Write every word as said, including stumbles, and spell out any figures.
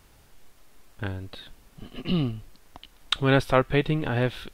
And when I start painting, I have